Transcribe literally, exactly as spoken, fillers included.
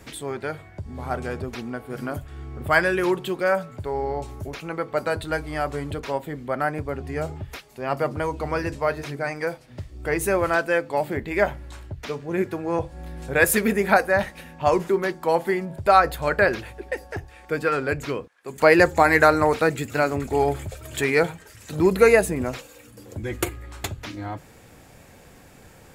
सोए थे, बाहर गए थे घूमने फिरने, फाइनली उठ चुका है। तो उठने पे पता चला कि यहाँ पे जो कॉफ़ी बनानी पड़ती है। तो यहाँ पे अपने को कमलजीत बाजी सिखाएंगे कैसे बनाते हैं कॉफ़ी, ठीक है। तो पूरी तुमको रेसिपी दिखाते हैं, how to make coffee in Taj hotel. तो चलो लेट्स गो। तो पहले पानी डालना होता है जितना तुमको चाहिए। तो दूध का ही ऐसे ही ना, देख यहाँ